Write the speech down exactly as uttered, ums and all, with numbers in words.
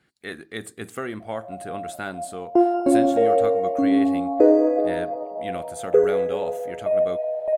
it, it's it's very important to understand. So essentially, you're talking about creating, uh, you know, to sort of round off. You're talking about